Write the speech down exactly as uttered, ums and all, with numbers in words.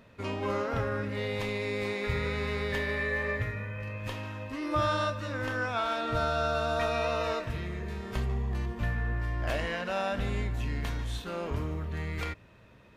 were here. Mother, I love you, and I need you so dear.